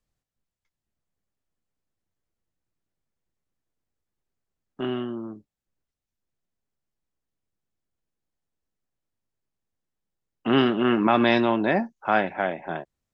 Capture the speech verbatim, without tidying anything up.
うん。うんうん。豆のね。はいはいはい。